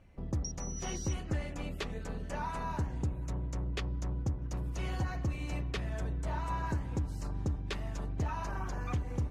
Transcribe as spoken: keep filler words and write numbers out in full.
This shit made me feel alive.